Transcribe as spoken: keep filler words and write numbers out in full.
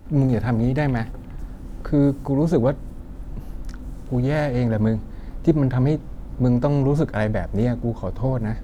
มึงอย่าทำนี้ได้ไหมคือกูรู้สึกว่ากูแย่เองแหละมึงที่มันทำให้มึงต้องรู้สึกอะไรแบบนี้กูขอโทษนะ